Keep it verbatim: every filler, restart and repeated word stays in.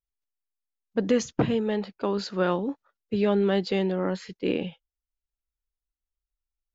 But this payment goes well beyond my generosity.